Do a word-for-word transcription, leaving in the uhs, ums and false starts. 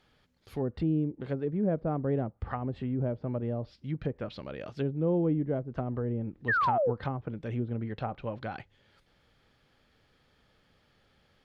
for a team, because if you have Tom Brady, I promise you, you have somebody else. You picked up somebody else. There's no way you drafted Tom Brady and was con- were confident that he was going to be your top twelve guy.